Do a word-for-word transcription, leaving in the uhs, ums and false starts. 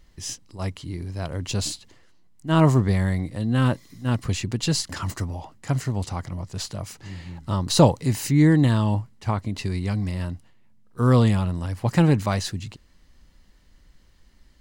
like you that are just not overbearing and not not pushy, but just comfortable, comfortable talking about this stuff. Mm-hmm. Um, so if you're now talking to a young man early on in life, what kind of advice would you give?